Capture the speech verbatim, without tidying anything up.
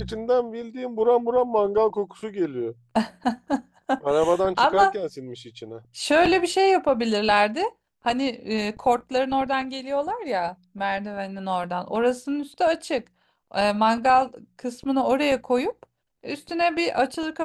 içinden bildiğim buram buram mangal kokusu geliyor. Arabadan Ama çıkarken sinmiş içine. şöyle bir şey yapabilirlerdi. Hani e, kortların oradan geliyorlar ya, merdivenin oradan. Orasının üstü açık. E, mangal kısmını oraya koyup üstüne bir açılır